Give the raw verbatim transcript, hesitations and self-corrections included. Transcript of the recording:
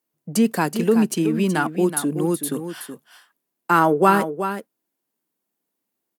dịka kilomita iri na otu na otu agwa